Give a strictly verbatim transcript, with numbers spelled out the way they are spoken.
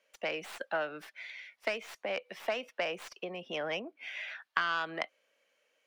space of faith faith-based inner healing. Um,